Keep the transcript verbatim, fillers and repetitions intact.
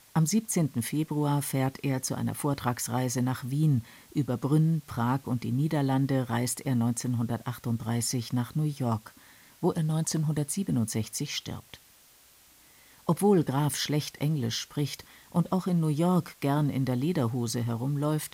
Am siebzehnten Februar fährt er zu einer Vortragsreise nach Wien. Über Brünn, Prag und die Niederlande reist er neunzehnhundertachtunddreißig nach New York, wo er neunzehnhundertsiebenundsechzig stirbt. Obwohl Graf schlecht Englisch spricht und auch in New York gern in der Lederhose herumläuft,